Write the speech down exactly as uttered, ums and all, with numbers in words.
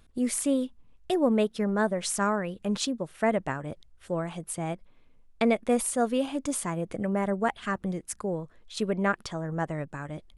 You see, it will make your mother sorry and she will fret about it, Flora had said. And at this, Sylvia had decided that no matter what happened at school, she would not tell her mother about it.